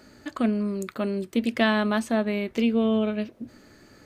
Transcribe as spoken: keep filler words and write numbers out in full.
con, con típica masa de trigo re-